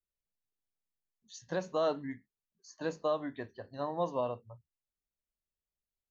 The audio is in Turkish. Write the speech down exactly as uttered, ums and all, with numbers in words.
Stres daha büyük. Stres daha büyük etken. İnanılmaz baharatlı.